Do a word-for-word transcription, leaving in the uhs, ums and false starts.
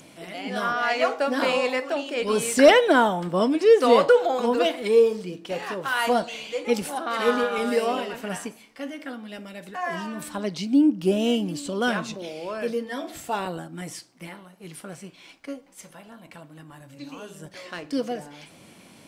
É, não, ah, eu também, não, ele é tão querido. Você não, vamos dizer. Todo mundo. Como é ele, que é seu Ai, fã. Ele, ele, ah, ele, ele olha e fala assim, cadê aquela mulher maravilhosa? Ah, ele não fala de ninguém, Solange. Amor. Ele não fala, mas dela, ele fala assim, você vai lá naquela mulher maravilhosa? Ai, tu vai assim,